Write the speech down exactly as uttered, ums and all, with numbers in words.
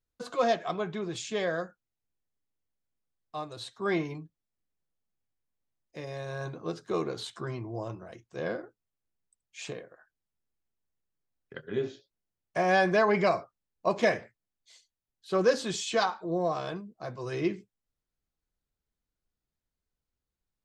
let's go ahead. I'm going to do the share on the screen. And let's go to screen one right there. Share. There it is. And there we go. Okay. So this is shot one, I believe.